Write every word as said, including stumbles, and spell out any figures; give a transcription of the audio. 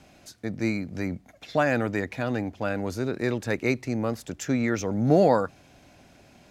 The, the plan or the accounting plan was that it'll take eighteen months to two years or more